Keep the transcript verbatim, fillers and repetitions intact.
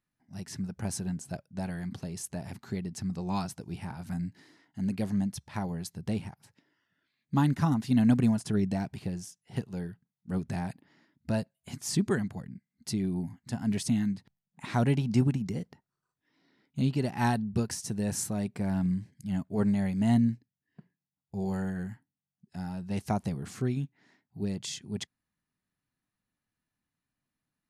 like some of the precedents that, that are in place that have created some of the laws that we have and, and the government's powers that they have. Mein Kampf, you know, nobody wants to read that because Hitler wrote that, but it's super important to to understand how did he do what he did. You know, you get to add books to this like, um, you know, Ordinary Men, or uh, They Thought They Were Free, which which